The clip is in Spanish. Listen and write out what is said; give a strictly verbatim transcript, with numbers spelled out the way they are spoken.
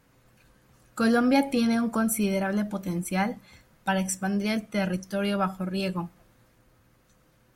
Colombia tiene un considerable potencial para expandir el territorio bajo riego.